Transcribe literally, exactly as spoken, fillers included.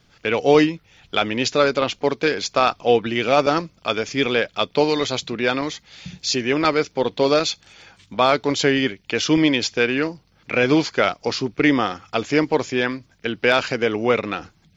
Pero hoy la ministra de Transporte está obligada a decirle a todos los asturianos si de una vez por todas va a conseguir que su ministerio reduzca o suprima al cien por ciento el peaje del Huerna.